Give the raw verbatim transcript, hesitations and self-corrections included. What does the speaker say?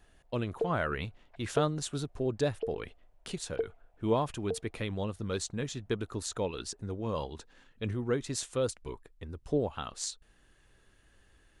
On inquiry, he found this was a poor deaf boy, Kitto, who afterwards became one of the most noted biblical scholars in the world, and who wrote his first book in the poorhouse.